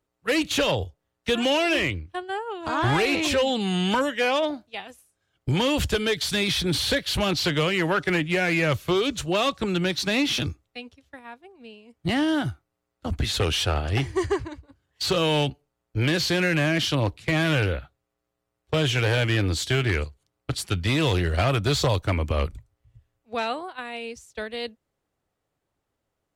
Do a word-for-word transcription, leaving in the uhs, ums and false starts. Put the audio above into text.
Rachel, good morning. Hello. Hi. Rachel Mergel. Yes. Moved to Mix Nation six months ago. You're working at Yeah Yeah Foods. Welcome to Mix Nation. Thank you for having me. Yeah. Don't be so shy. So, Miss International Canada. Pleasure to have you in the studio. What's the deal here? How did this all come about? Well, I started